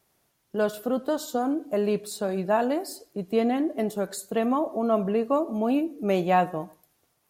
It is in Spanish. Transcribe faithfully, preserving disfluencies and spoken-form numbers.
Los frutos son elipsoidales y tienen en su extremo un ombligo muy mellado.